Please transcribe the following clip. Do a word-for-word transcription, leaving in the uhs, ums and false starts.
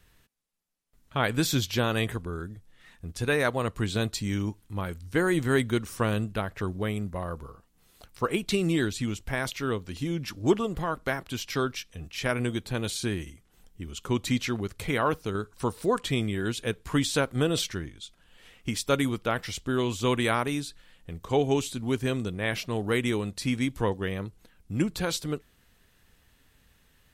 Hi, this is John Ankerberg, and today I want to present to you my very, very good friend, Doctor Wayne Barber. For eighteen years, he was pastor of the huge Woodland Park Baptist Church in Chattanooga, Tennessee. He was co-teacher with Kay Arthur for fourteen years at Precept Ministries. He studied with Doctor Spiros Zodhiates and co-hosted with him the national radio and T V program New Testament.